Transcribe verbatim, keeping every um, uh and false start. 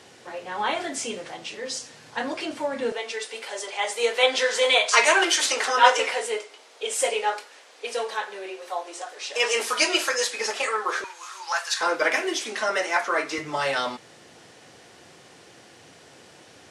right now. I haven't seen Avengers. I'm looking forward to Avengers because it has the Avengers in it. I got an interesting comment. Not because it is setting up its own continuity with all these other shows. And, and forgive me for this because I can't remember who, who left this comment, but I got an interesting comment after I did my, um...